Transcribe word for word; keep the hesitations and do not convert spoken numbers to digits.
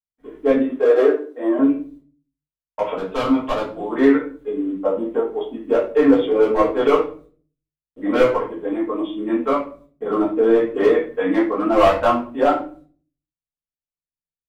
especial interés en ofrecerme para cubrir el servicio de justicia en la ciudad de Morteros, primero porque tenía conocimiento que era una sede que venía con una vacancia